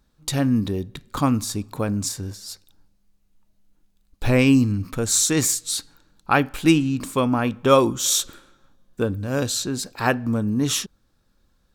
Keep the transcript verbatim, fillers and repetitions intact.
unintended consequences. Pain persists. I plead for my dose. The nurse's admonition